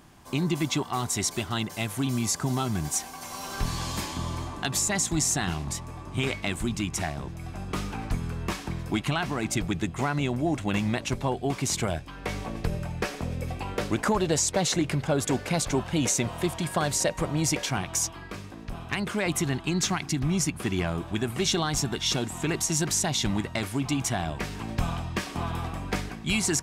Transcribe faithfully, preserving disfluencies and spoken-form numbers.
individual artists behind every musical moment. Obsessed with sound, hear every detail. We collaborated with the Grammy Award-winning Metropole Orchestra, recorded a specially composed orchestral piece in fifty-five separate music tracks, and created an interactive music video with a visualizer that showed Philips' obsession with every detail. Users